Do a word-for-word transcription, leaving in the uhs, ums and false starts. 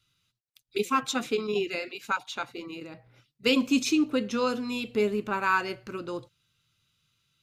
Mi faccia finire, mi faccia finire. venticinque giorni per riparare il prodotto.